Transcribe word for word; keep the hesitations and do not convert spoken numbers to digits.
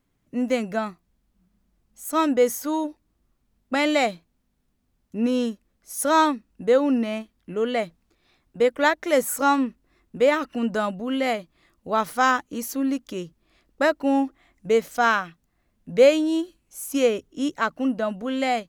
Ndengan sɔnbesu kpɛlɛ ni sɔnbewune lolɛ bekulakle sɔn beyakunden bulɛ wafa isulike kpɛkun befa benyi sie i akunden bulɛ